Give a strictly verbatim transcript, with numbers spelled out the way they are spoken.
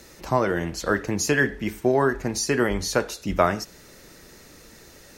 Tolerance are considered before considering such device.